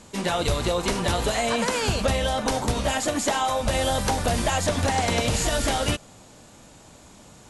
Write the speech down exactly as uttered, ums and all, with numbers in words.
今朝有酒今朝醉，为了不哭大声笑，为了不烦大声呸，小小的